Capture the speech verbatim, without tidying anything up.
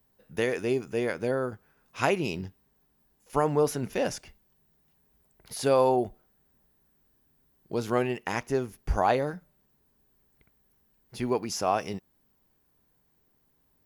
They're they they are they're hiding from Wilson Fisk. So was Ronan active prior to what we saw in